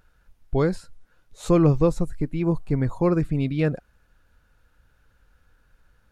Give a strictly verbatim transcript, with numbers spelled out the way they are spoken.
pues son los dos adjetivos que mejor definirían